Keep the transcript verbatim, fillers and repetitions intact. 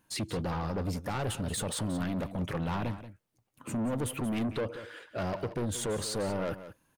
sito da, da visitare, su una risorsa online da controllare, su un nuovo strumento uh, open source uh,